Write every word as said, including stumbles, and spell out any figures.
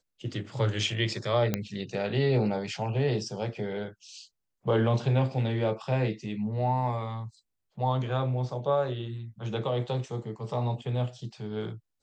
qui était proche de chez lui, et cetera. Et donc, il y était allé, on avait changé. Et c'est vrai que bah, l'entraîneur qu'on a eu après était moins, euh, moins agréable, moins sympa. Et bah, je suis d'accord avec toi que tu vois que quand tu as un entraîneur qui te,